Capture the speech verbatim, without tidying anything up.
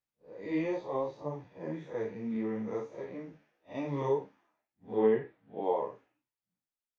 The areas also heavy fighting during the Second Anglo-Boer War.